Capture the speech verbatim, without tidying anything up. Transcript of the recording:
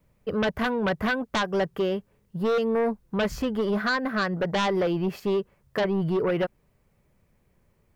ꯃꯊꯪ ꯃꯊꯪ ꯇꯥꯛꯂꯛꯀꯦ ꯌꯦꯡꯉꯨ ꯃꯁꯤꯒꯤ ꯏꯍꯥꯟ ꯍꯥꯟꯕꯗ ꯂꯩꯔꯤꯁꯤ ꯀꯔꯤꯒꯤ ꯑꯣꯏꯔꯝ